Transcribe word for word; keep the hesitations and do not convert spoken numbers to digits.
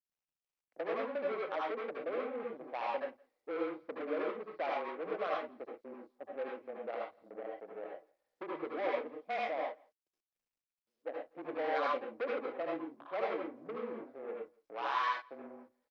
And then the thing is, I think the main reason this happened is the delayed discovery in the nineteen sixties of radiation induction and the rest of the world. People could worry, but you can't have that people go around and think of it, and incredibly mean to blacks and